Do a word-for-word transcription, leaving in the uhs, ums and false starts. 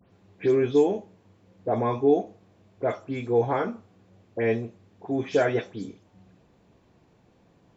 chorizo, tamago, kake gohan, and kushiyaki.